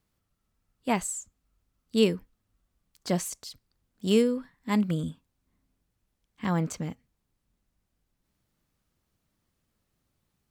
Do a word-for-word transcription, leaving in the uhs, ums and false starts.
Yes, you. Just you and me. How intimate.